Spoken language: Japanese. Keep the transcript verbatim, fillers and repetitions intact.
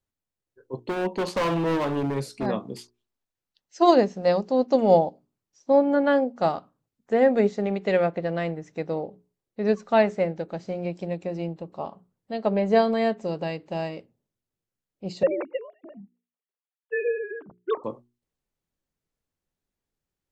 弟さんもアニメ好きはい。なんですか？そうですね。弟も、そんななんか、全部一緒に見てるわけじゃないんですけど、呪術廻戦とか進撃の巨人とか、なんかメジャーなやつは大体一緒に。か